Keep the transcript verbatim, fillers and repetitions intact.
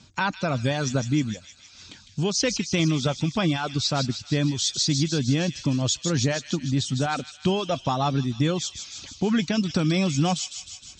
através da Bíblia. Você que tem nos acompanhado sabe que temos seguido adiante com o nosso projeto de estudar toda a Palavra de Deus, publicando também os nossos